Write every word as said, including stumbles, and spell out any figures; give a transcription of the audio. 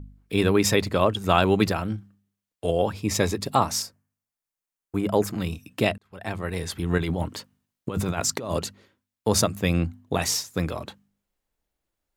Either we say to God, "Thy will be done," or he says it to us. We ultimately get whatever it is we really want, whether that's God or something less than God.